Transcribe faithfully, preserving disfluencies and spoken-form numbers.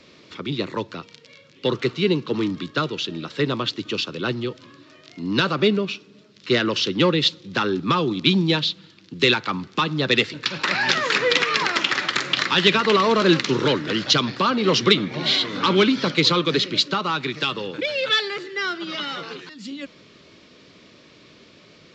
Familia Roca, porque tienen como invitados en la cena más dichosa del año nada menos que a los señores Dalmau y Viñas de la campaña benéfica. Ha llegado la hora del turrón, el champán y los brindis. Abuelita, que es algo despistada, ha gritado... ¡Vivan los novios!